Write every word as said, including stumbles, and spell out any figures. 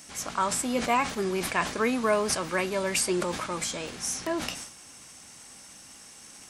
So I'll see you back when we've got three rows of regular single crochets. Okay.